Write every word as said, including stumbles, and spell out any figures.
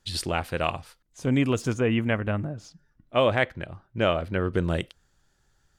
just laugh it off. So needless to say, you've never done this. Oh, heck no. No, I've never been like,